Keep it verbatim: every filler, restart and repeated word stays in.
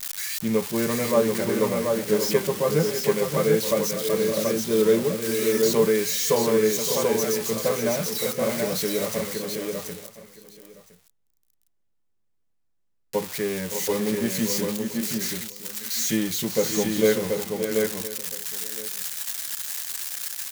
y no pudieron erradicar el honor. Entonces, ¿qué tocó hacer? Poner paredes falsas, paredes falsas de drywall sobre, sobre esas paredes contaminadas para que no se viera para que no se viera porque fue muy difícil, muy difícil. Sí, súper complejo, súper complejo.